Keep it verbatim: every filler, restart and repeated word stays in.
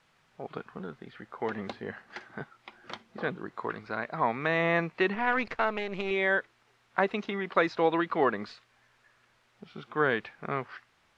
Hold it. What are these recordings here? These aren't the recordings I... Oh, man. Did Harry come in here? I think he replaced all the recordings. This is great. Oh,